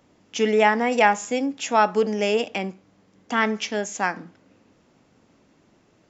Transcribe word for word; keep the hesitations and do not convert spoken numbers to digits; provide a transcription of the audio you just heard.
Juliana Yasin Chua Boon Lay and Tan Che Sang